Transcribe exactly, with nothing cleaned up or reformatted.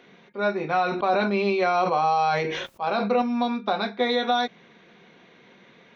பிரதினால் பரமேயாவாய் பரபிரம்மம் தனக்கையதாய்